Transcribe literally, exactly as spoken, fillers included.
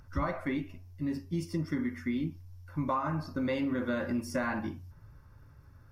Dry Creek, in its eastern tributary, combines with the main river in Sandy.